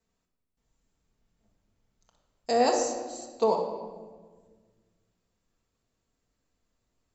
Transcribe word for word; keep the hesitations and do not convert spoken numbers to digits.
эс сто